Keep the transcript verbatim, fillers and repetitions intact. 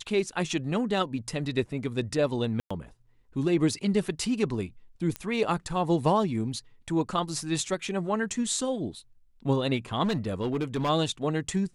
case, I should no doubt be tempted to think of the devil in Melmoth, who labors indefatigably through three octaval volumes to accomplish the destruction of one or two souls, while any common devil would have demolished one or two